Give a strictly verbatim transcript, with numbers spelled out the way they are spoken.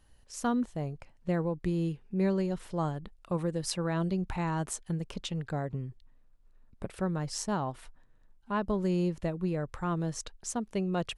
Some think there will be merely a flood over the surrounding paths and the kitchen garden. But for myself, I believe that we are promised something much